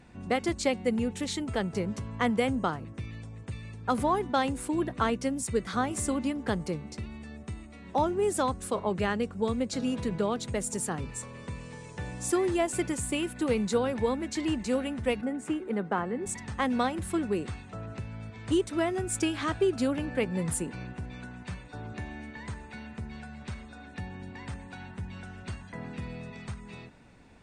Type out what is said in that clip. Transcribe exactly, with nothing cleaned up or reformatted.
Better check the nutrition content and then buy. Avoid buying food items with high sodium content. Always opt for organic vermicelli to dodge pesticides. So yes, it is safe to enjoy vermicelli during pregnancy in a balanced and mindful way. Eat well and stay happy during pregnancy.